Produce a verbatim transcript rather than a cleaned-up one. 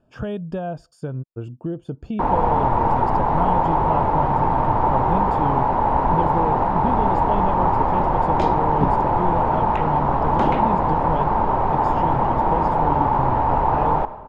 trade desks, and there's groups of people, and there's these technology platforms that you can plug into. And there's the Google Display Networks, the Facebooks of the world, Taboola, Outbrain, but there's all these different exchanges, places where you can buy